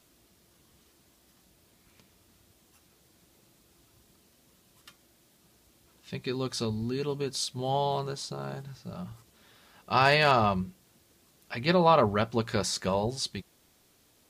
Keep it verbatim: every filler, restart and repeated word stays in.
I think it looks a little bit small on this side. So I um I get a lot of replica skulls.